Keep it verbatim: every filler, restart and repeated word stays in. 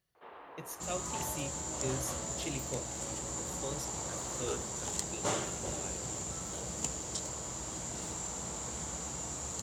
Its county seat is Chillicothe, the first and third to be named in Ohio.